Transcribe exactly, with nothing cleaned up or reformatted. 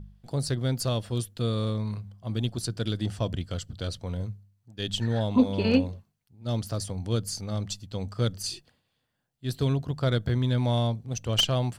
Consecvența a fost, uh, am venit cu setările din fabrică, aș putea spune. Deci nu am, okay. uh, n-am stat să o învăț, n-am citit-o în cărți. Este un lucru care pe mine m-a, nu știu, așa am,